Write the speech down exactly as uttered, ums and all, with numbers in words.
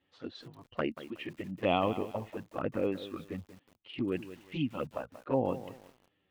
So silver plates which had been vowed or offered by those who had been cured of fever by the god,